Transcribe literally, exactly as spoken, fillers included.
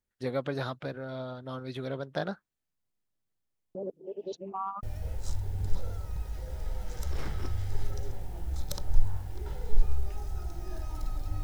जगह पर जहाँ पर नॉन वेज वगैरह बनता है ना।